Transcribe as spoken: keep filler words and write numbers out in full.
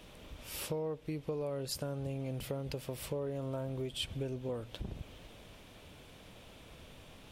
Four people are standing in front of a foreign language billboard.